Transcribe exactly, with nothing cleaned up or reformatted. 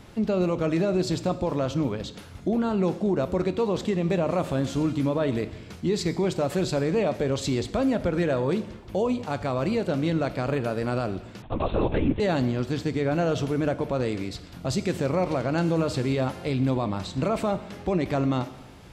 La de localidades está por las nubes. Una locura, porque todos quieren ver a Rafa en su último baile. Y es que cuesta hacerse la idea, pero si España perdiera hoy, hoy acabaría también la carrera de Nadal. Han pasado veinte años desde que ganara su primera Copa Davis, así que cerrarla ganándola sería el no va más. Rafa pone calma